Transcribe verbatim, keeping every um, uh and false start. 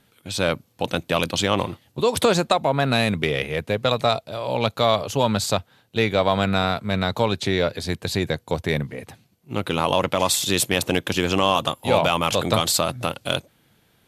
se potentiaali tosiaan on. Mutta onko toi se tapa mennä N B A:hin, että ei pelata ollenkaan Suomessa liigaa, vaan mennään, mennään collegeen ja, ja sitten siitä kohti N B A:tä? No kyllähän Lauri pelasi siis miesten ykkösdivision A:ta H B A Märskyn kanssa, että et,